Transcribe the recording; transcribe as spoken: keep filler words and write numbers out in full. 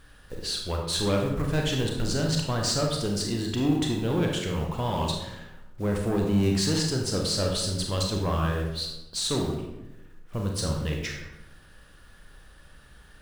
Whatsoever perfection is possessed by substance is due to no external cause, wherefore the existence of substance must arise solely from its own nature.